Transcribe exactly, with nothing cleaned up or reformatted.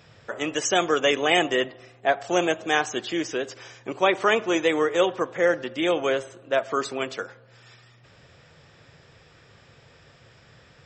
In December, they landed at Plymouth, Massachusetts, and quite frankly, they were ill-prepared to deal with that first winter.